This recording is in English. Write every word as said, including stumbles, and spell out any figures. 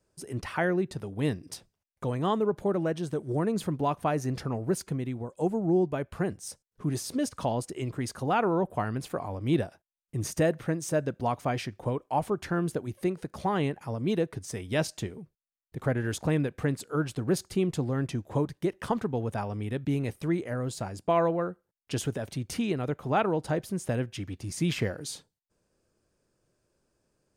entirely to the wind. Going on, the report alleges that warnings from BlockFi's internal risk committee were overruled by Prince, who dismissed calls to increase collateral requirements for Alameda. Instead, Prince said that BlockFi should, quote, offer terms that we think the client, Alameda, could say yes to. The creditors claim that Prince urged the risk team to learn to, quote, get comfortable with Alameda being a three arrows-sized borrower, just with F T T and other collateral types instead of G B T C shares.